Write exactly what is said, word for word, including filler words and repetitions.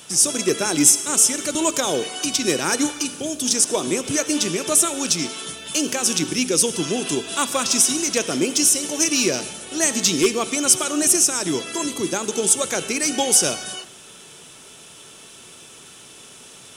Sobre detalhes acerca do local, itinerário e pontos de escoamento e atendimento à saúde. Em caso de brigas ou tumulto, afaste-se imediatamente sem correria. Leve dinheiro apenas para o necessário. Tome cuidado com sua carteira e bolsa.